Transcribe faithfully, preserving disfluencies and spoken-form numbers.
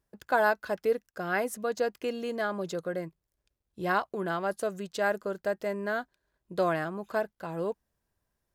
आपतकाळाखातीर कांयच बचत केल्ली ना म्हजेकडेन. ह्या उणावाचो विचार करतां तेन्ना दोळ्यांमुखार काळोख